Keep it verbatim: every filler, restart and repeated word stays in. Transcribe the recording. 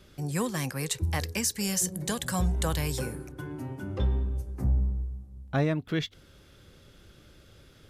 in your language at s b s dot com dot a u. I am Christian.